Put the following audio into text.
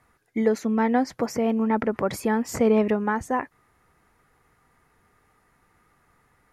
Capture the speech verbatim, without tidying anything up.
Los humanos poseen una proporción cerebro-masa